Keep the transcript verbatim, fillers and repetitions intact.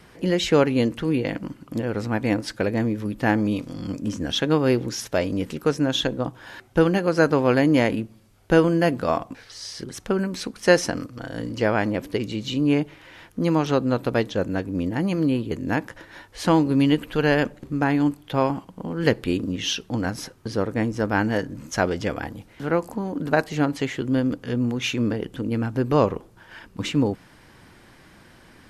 Ile się orientuję, rozmawiając z kolegami wójtami i z naszego województwa, i nie tylko z naszego, pełnego zadowolenia i pełnego, z, z pełnym sukcesem działania w tej dziedzinie nie może odnotować żadna gmina. Niemniej jednak są gminy, które mają to lepiej niż u nas zorganizowane całe działanie. W roku dwa tysiące siódmym musimy, tu nie ma wyboru, musimy